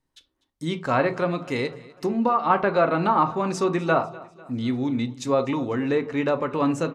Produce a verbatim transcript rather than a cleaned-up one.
ಈ ಕಾರ್ಯಕ್ರಮಕ್ಕೆ ತುಂಬಾ ಆಟಗಾರರನ್ನ ಆಹ್ವಾನಿಸೋದಿಲ್ಲ. ನೀವು ನಿಜ್ವಾಗ್ಲೂ ಒಳ್ಳೆ ಕ್ರೀಡಾಪಟು ಅನ್ಸತ್ತೆ.